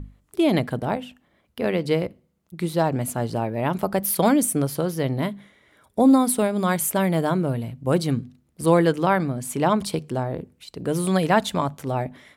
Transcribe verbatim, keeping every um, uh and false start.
diyene kadar görece güzel mesajlar veren fakat sonrasında sözlerine ondan sonra bu narsistler neden böyle? Bacım zorladılar mı? Silah mı çektiler? İşte gazozuna ilaç mı attılar?